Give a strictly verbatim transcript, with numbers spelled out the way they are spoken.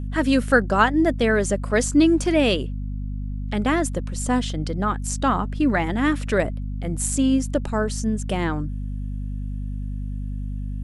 Have you forgotten that there is a christening today?" And as the procession did not stop, he ran after it and seized the parson's gown.